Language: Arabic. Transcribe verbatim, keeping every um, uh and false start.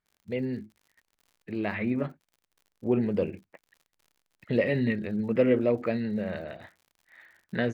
من اللعيبة والمدرب، لأن المدرب لو كان نزل